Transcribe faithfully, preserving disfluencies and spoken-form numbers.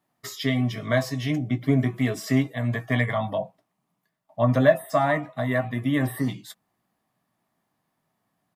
exchange messaging between the P L C and the Telegram bot. On the left side, I have the V L C.